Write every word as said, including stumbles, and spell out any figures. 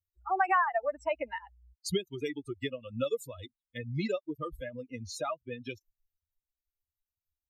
Oh my God, I would have taken that. Smith was able to get on another flight and meet up with her family in South Bend just